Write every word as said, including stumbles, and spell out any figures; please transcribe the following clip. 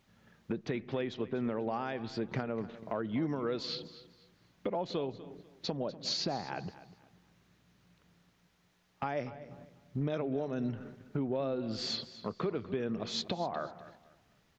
that take place within their lives that kind of are humorous, but also somewhat sad. I met a woman who was, or could have been, a star